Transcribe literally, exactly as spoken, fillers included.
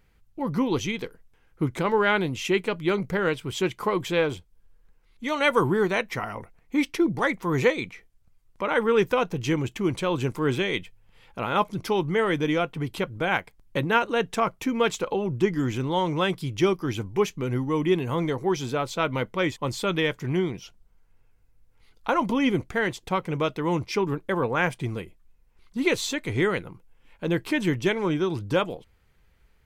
or ghoulish either, who'd come around and shake up young parents with such croaks as, "You'll never rear that child. He's too bright for his age." But I really thought that Jim was too intelligent for his age, and I often told Mary that he ought to be kept back, and not let talk too much to old diggers and long lanky jokers of bushmen who rode in and hung their horses outside my place on Sunday afternoons. I don't believe in parents talking about their own children everlastingly. You get sick of hearing them, and their kids are generally little devils.